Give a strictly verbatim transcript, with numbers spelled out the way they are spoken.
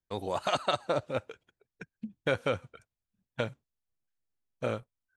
生活。呃